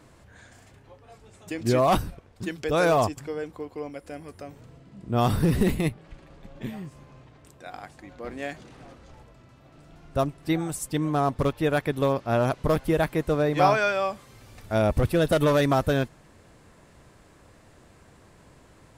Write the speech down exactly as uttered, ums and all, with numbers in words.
Těm, tři, jo? těm pětadvacítkovým kulometem ho tam. No. Tak, výborně. Tam tím s tím protiraketlo, uh, protiraketovejma, jo, jo, jo. Uh, protiletadlovejma ten